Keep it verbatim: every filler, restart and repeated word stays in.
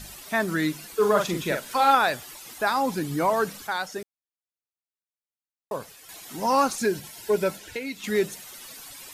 Henry, the rushing champ, five thousand yards passing. Losses for the Patriots